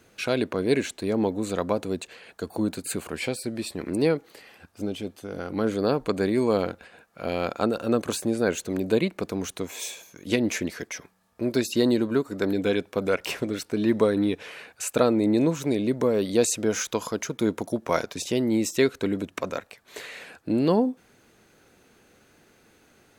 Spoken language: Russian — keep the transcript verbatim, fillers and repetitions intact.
мешали поверить, что я могу зарабатывать какую-то цифру. Сейчас объясню. Мне, значит, моя жена подарила... Она, она просто не знает, что мне дарить, потому что я ничего не хочу. Ну, то есть я не люблю, когда мне дарят подарки, потому что либо они странные, ненужные, либо я себе что хочу, то и покупаю. То есть я не из тех, кто любит подарки. Но